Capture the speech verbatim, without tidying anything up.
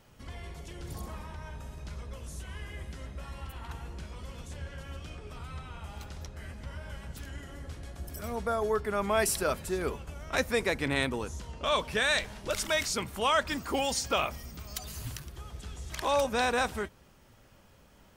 How about working on my stuff, too? I think I can handle it. Okay, let's make some flarkin' cool stuff. All that effort